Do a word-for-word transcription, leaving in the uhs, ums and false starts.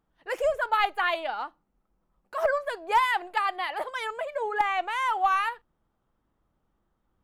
แล้วคิดสบายใจเหรอก็รู้สึกแย่เหมือนกันน่ะแล้วทำไมมันไม่ดูแลแม่วะ